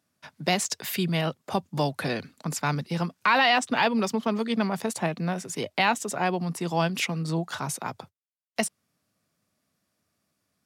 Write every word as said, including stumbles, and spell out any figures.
Best Female Pop Vocal. Und zwar mit ihrem allerersten Album, das muss man wirklich nochmal festhalten. Ne? Es ist ihr erstes Album und sie räumt schon so krass ab.